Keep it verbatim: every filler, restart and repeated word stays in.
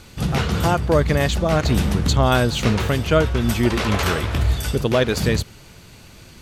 A heartbroken Ash Barty retires from the French Open due to injury. With the latest S